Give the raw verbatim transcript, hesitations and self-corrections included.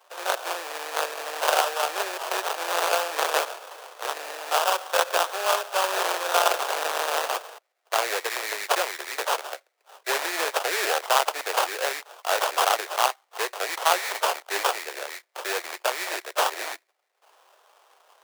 当我的命令降临的时候，我因为从我发出的慈恩而使他对他和同他一起坚信的人脱离当日的情欲。